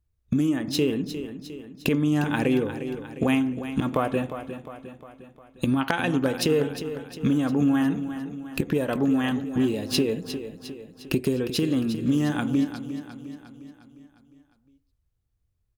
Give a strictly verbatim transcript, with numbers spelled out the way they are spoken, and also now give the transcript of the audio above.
mia acel ki mia aryo weng mapote. Imwaka alip acel mia abungwen ki pyera abungwen wiye acel kikelo ciling mia abic